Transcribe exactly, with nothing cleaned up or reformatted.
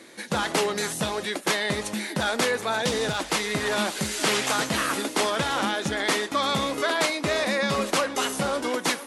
da comissão de frente, da mesma hierarquia. Muita garra e coragem, com fé em Deus, foi passando de